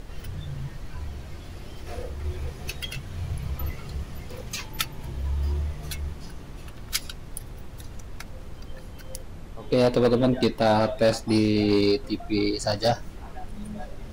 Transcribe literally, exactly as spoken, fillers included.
Oke ya teman-teman, kita tes di T V saja.